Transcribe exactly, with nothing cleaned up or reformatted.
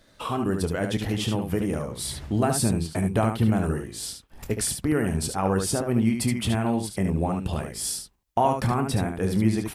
hundreds of educational videos, lessons, and documentaries. Experience our seven YouTube channels in one place. All content is music